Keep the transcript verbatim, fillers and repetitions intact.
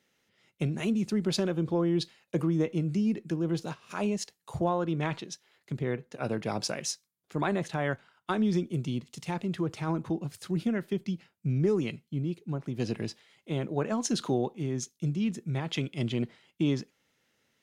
And ninety-three percent of employers agree that Indeed delivers the highest quality matches compared to other job sites. For my next hire, I'm using Indeed to tap into a talent pool of three hundred fifty million unique monthly visitors. And what else is cool is Indeed's matching engine is